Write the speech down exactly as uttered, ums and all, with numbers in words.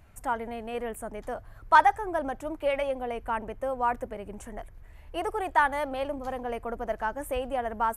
ஸ்டாலினை நேரில் சந்தித்து பதக்கங்கள் மற்றும் கேடயங்களை காண்பித்து வாழ்த்து பெறுகின்றனர். இது குறித்தான மேலும் விவரங்களை கொடுப்பதற்காக செய்தியாளர் பாஸ்